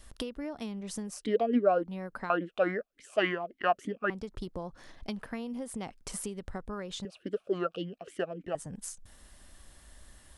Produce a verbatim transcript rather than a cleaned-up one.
Gabriel Anderson stood on the road near a crowd of tired, sad, absent-minded people and craned his neck to see the preparations for the flogging of seven peasants.